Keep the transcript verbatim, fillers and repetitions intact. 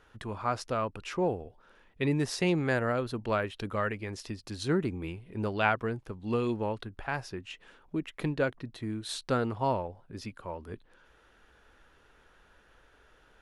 to a hostile patrol, and in the same manner I was obliged to guard against his deserting me in the labyrinth of low vaulted passage which conducted to Stun Hall, as he called it.